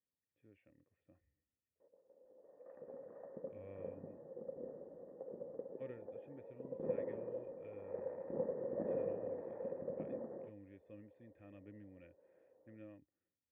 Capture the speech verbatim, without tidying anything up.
چی داشتم میگفتم؟ آره داشتم به احترام سگه ها تنابا میزدم و این جمهوری اسلامی مثل این تنابه میمونه. نمیدونم